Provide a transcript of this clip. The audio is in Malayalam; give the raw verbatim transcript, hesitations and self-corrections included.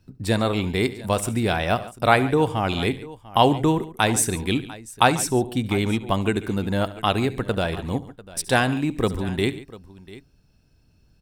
ജനറലിന്റെ വസതിയായ റൈഡോ ഹാളിലെ ഔട്ട്ഡോർ ഐസ് റിങ്കിൽ ഐസ് ഹോക്കി ഗെയിമിൽ പങ്കെടുക്കുന്നതിന് അറിയപ്പെട്ടതായിരുന്നു സ്റ്റാൻലി പ്രഭുവിന്റെ